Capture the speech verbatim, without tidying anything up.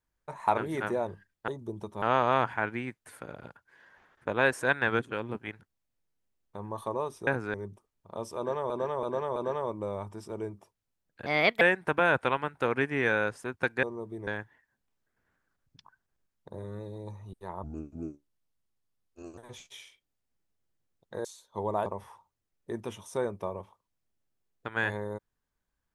فاهم حريت فاهم. يعني. عيب انت طبعا. اه اه حريت ف... فلا اسألني يا باشا، يلا بينا. اما خلاص يلا جاهز. نبدأ. اسأل انا ولا انا ولا انا ولا انا ولا هتسأل انت؟ آه، ابدأ انت بقى طالما انت اوريدي اسئلتك جاهزة يلا بينا. يعني. آه يا عم ماشي. آه، هو انا اعرفه، انت شخصيا تعرفه. تمام. آه